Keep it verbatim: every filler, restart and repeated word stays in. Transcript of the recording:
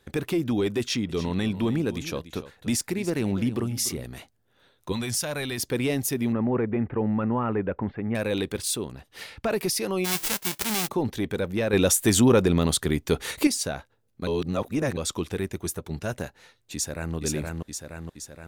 perché i due decidono nel duemiladiciotto di scrivere un libro insieme. Condensare le esperienze di un amore dentro un manuale da consegnare alle persone. Pare che siano iniziati i primi incontri per avviare la stesura del manoscritto. Chissà, ma no, ascolterete questa puntata, ci saranno delle... Ci saranno, ci saranno, ci saranno.